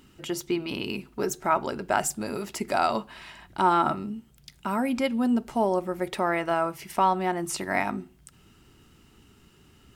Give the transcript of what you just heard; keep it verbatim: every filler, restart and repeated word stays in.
Just Be Me was probably the best move to go. Um, Ari did win the poll over Victoria, though, if you follow me on Instagram.